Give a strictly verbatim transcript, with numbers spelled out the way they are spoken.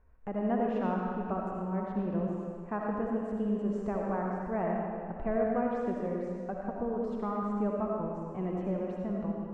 At another shop he bought some large needles, half a dozen skeins of stout waxed thread, a pair of large scissors, a couple of strong steel buckles, and a tailor's thimble.